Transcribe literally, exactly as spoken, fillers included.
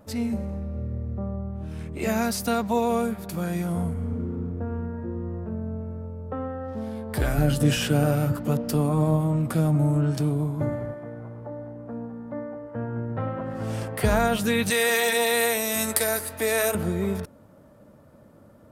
Я с тобой вдвоем. Каждый шаг по тонкому льду, каждый день как первый.